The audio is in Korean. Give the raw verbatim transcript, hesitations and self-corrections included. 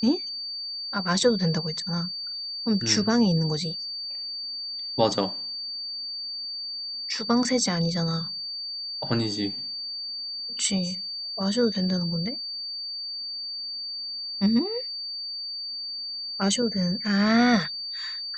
에? 아, 마셔도 된다고 했잖아. 그럼 음, 주방에 있는 거지. 맞아. 주방 세제 아니잖아. 아니지. 그치. 마셔도 된다는 건데? 응? 마셔도 되는, 아,